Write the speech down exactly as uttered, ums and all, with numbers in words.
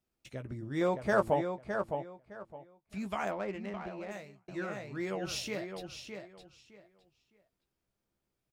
You got to be real careful. Real careful. Real careful. If you violate an N D A, you're real shit. Real shit.